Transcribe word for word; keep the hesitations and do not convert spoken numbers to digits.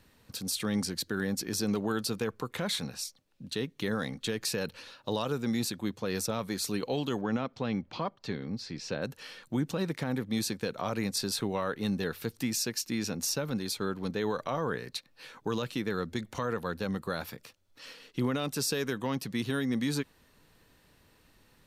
Strings experience is in the words of their percussionist, Jake Gehring. Jake said, a lot of the music we play is obviously older. We're not playing pop tunes, he said. We play the kind of music that audiences who are in their fifties, sixties, and seventies heard when they were our age. We're lucky they're a big part of our demographic. He went on to say they're going to be hearing the music